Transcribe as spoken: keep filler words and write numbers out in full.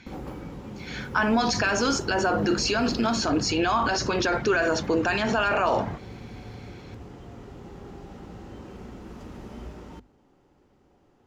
En molts casos, les abduccions no són sinó les conjectures espontànies de la raó.